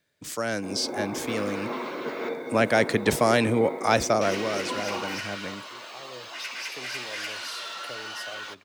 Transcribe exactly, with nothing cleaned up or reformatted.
friends and feeling like I could define who I thought I was rather than having... Our thinking on this coincided